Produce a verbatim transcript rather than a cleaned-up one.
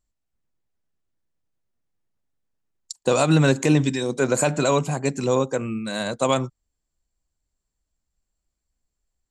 طب قبل ما نتكلم في دي، انت دخلت الاول في حاجات اللي هو كان آه، طبعا